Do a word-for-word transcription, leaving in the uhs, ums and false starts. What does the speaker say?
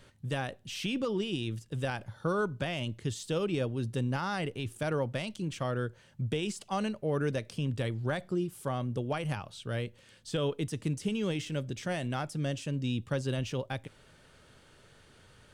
that she believed that her bank, Custodia, was denied a federal banking charter based on an order that came directly from the White House, right? So it's a continuation of the trend, not to mention the presidential economic